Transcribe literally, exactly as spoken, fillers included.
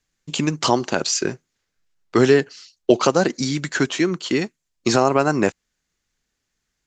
ikinin tam tersi. Böyle o kadar iyi bir kötüyüm ki insanlar benden nefret